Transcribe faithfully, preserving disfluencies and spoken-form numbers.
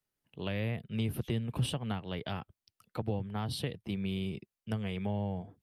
Le nifatin khuasaknak lei ah ka bawm naa seh timi na ngei maw?